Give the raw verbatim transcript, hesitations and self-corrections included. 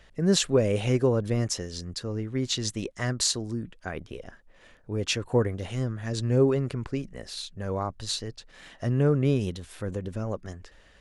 In this way, Hegel advances until he reaches the absolute idea, which, according to him, has no incompleteness, no opposite, and no need for further development.